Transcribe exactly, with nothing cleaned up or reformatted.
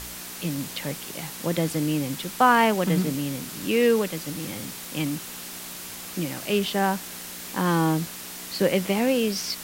in Turkey? What does it mean in Dubai? What does mm-hmm. it mean in the E U? What does it mean in, in you know, Asia? Um, so it varies